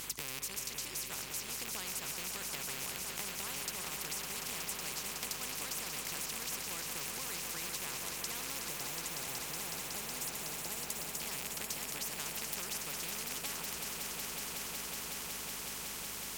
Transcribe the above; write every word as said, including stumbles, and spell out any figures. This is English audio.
experiences to choose from, so you can find something for everyone. And Viator offers free cancellation and twenty-four seven customer support for worry-free travel. Download the Viator app now and use code Viator ten for ten percent off your first booking in the app.